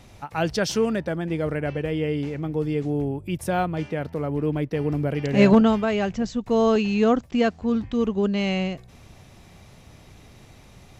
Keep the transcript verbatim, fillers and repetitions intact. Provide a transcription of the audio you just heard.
Altsasun eta hemendik aurrera beraiei emango diegu hitza, Maite Artolaburu, Maite egunon berriro ere. Egunon bai, Altsasuko Iortia kulturgune